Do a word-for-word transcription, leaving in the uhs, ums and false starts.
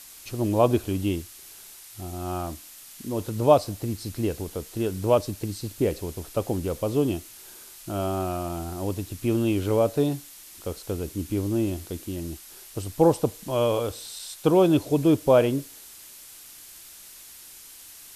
Что молодых людей, а, ну, это двадцать-тридцать лет, вот двадцать-тридцать пять, вот в таком диапазоне, а, вот эти пивные животы, как сказать, не пивные, какие они, просто, просто а, стройный худой парень,